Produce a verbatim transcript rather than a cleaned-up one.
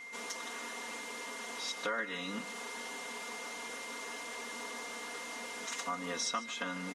starting on the assumption